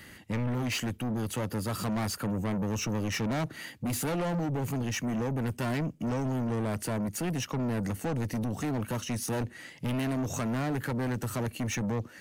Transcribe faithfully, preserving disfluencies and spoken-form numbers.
הם לא ישלטו ברצועת עזה, חמאס כמובן בראש ובראשונה. בישראל לא אמרו באופן רשמי לא, בינתיים לא אומרים לא להצעה המצרית, יש כל מיני הדלפות ותדרוכים על כך שישראל איננה מוכנה לקבל את החלקים שבו